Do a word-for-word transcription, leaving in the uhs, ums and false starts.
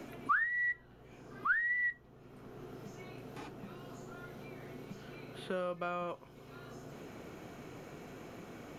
So about